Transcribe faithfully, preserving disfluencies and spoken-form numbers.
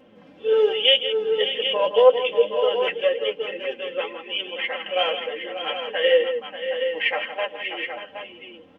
یک اتفاقاتی افتاده در یک پریود زمانی مشخص، مشخصی